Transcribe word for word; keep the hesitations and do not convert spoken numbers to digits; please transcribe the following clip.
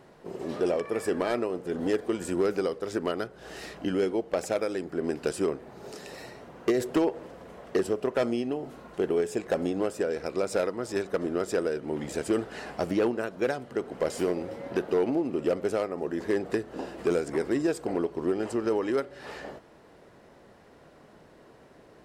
de la otra semana o entre el miércoles y jueves de la otra semana y luego pasar a la implementación. Esto es otro camino, pero es el camino hacia dejar las armas y es el camino hacia la desmovilización. Había una gran preocupación de todo el mundo, ya empezaban a morir gente de las guerrillas, como lo ocurrió en el sur de Bolívar.